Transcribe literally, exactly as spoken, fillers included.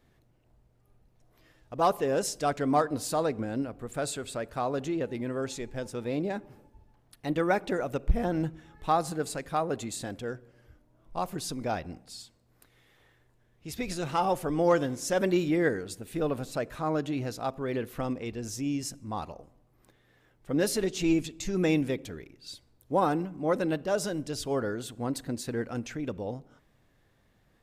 About this, Doctor Martin Seligman, a professor of psychology at the University of Pennsylvania and director of the Penn Positive Psychology Center, offers some guidance. He speaks of how for more than seventy years the field of psychology has operated from a disease model. From this it achieved two main victories. One, more than a dozen disorders once considered untreatable